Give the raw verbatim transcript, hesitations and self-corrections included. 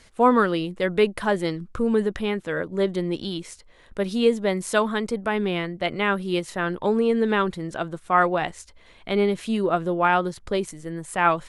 Formerly, their big cousin, Puma the panther, lived in the east, but he has been so hunted by man that now he is found only in the mountains of the far west, and in a few of the wildest places in the south.